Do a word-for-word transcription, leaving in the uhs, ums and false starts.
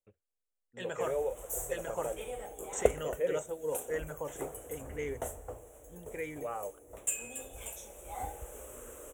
El mejor, el mejor. Sí, no, te lo aseguro, el mejor, sí, es increíble. Increíble. Wow.